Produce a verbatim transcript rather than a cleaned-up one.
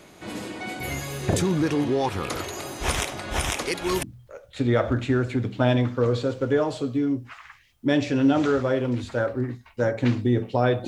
Too little water. It will to the upper tier through the planning process, but they also do mention a number of items that re, that can be applied